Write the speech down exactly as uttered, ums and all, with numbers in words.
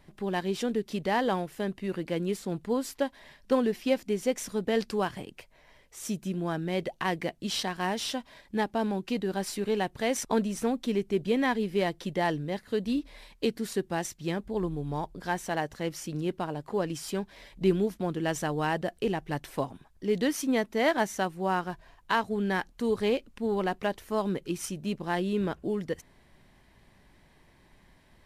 Pour la région de Kidal a enfin pu regagner son poste dans le fief des ex-rebelles Touaregs. Sidi Mohamed Ag Isharash n'a pas manqué de rassurer la presse en disant qu'il était bien arrivé à Kidal mercredi et tout se passe bien pour le moment grâce à la trêve signée par la coalition des mouvements de l'Azawad et la plateforme. Les deux signataires, à savoir Harouna Touré pour la plateforme et Sidi Ibrahim Ould